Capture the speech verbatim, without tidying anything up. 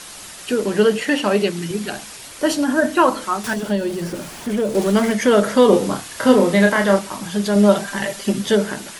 就我觉得缺少一点美感。但是呢，它的教堂它就很有意思，就是我们当时去了科隆嘛，科隆那个大教堂是真的还挺震撼的。